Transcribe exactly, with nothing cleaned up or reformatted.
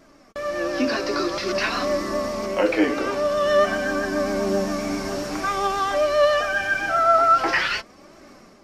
You got to go too, Tom. I can't go.